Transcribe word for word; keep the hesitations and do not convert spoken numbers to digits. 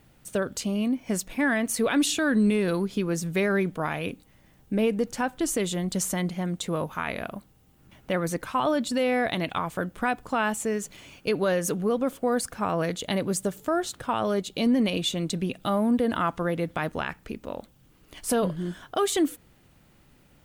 thirteen, his parents, who I'm sure knew he was very bright, made the tough decision to send him to Ohio. There was a college there, and it offered prep classes. It was Wilberforce College, and it was the first college in the nation to be owned and operated by Black people. So mm-hmm. Ocean